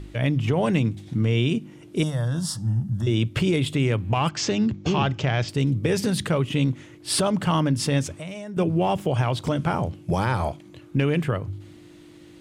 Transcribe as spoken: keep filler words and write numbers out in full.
And joining me is the P H D of boxing, podcasting, business coaching, some common sense, and the Waffle House, Clint Powell. Wow. New intro.